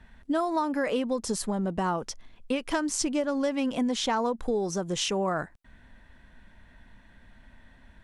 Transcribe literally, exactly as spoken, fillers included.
No longer able to swim about, it comes to get a living in the shallow pools of the shore.